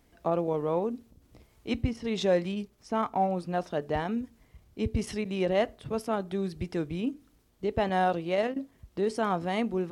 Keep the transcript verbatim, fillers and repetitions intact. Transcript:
Ottawa Road, Épicerie Jolie, cent onze Notre-Dame, Épicerie Lirette, soixante-douze Bitobi, Dépanneur Riel, deux cent vingt Boulevard